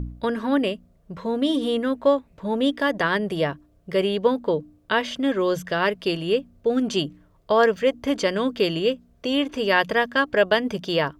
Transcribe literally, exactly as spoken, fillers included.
उन्होंने, भूमिहीनों को भूमि का दान दिया, गरीबों को, अश्न रोज़गार के लिए पूंजी, और वृद्धजनों के लिए, तीर्थयात्रा का प्रबंध किया।